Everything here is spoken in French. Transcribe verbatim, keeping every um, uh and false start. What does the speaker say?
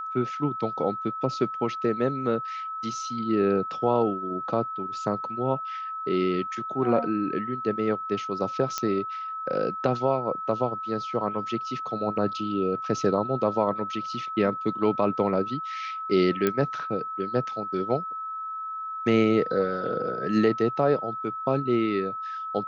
peu flou, donc on ne peut pas se projeter même euh, d'ici euh, trois ou quatre ou cinq mois. Et du coup, la- Ouais. l'une des meilleures des choses à faire, c'est euh, d'avoir, d'avoir bien sûr un objectif, comme on a dit euh, précédemment, d'avoir un objectif qui est un peu global dans la vie et le mettre, le mettre en devant. Mais euh, les détails, on peut pas les, on